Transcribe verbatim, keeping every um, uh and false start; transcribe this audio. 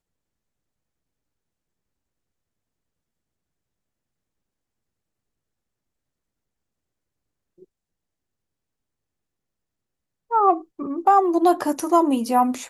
Ya ben buna katılamayacağım.